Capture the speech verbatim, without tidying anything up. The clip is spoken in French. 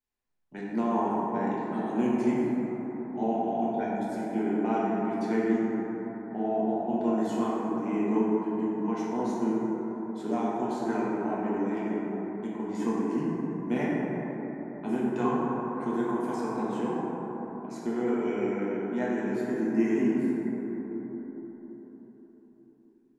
Maintenant, ben, en un clic, on, on diagnostique le mal et puis très vite, on, on, on donne les soins appropriés. Donc, du coup, moi, je pense que cela a considérablement amélioré nos, les conditions de vie. Mais en même temps, il faudrait qu'on fasse attention parce que, euh, il y a des risques de dérive.